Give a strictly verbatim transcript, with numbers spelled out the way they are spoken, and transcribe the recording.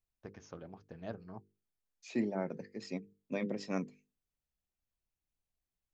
de que solemos tener, ¿no? Sí, la verdad es que sí. Muy impresionante.